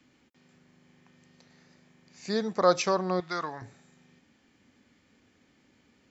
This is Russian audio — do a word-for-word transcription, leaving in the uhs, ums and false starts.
фильм про черную дыру